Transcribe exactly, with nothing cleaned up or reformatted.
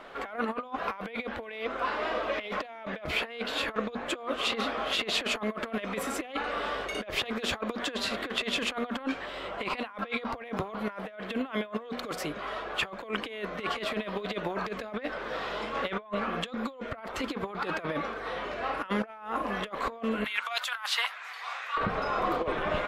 কারণ হলো আবেগে পড়ে এটা ব্যবসায়িক সর্বোচ্চ শীর্ষ সংগঠন বিসিসিআই ব্যবসায়িকদের সর্বোচ্চ শীর্ষ সংগঠন, এখানে আবেগে পড়ে ভোট না দেওয়ার জন্য আমি অনুরোধ করছি সকলকে দেখে শুনে বুঝে ভোট দিতে হবে এবং যোগ্য প্রার্থীকে ভোট দিতে হবে। আমরা যখন নির্বাচন আসে